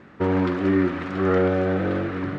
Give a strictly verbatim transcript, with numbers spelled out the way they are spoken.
Holy bread.